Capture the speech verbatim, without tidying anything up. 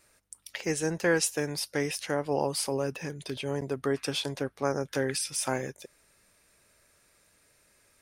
His interest in space travel also led him to join the British Interplanetary Society.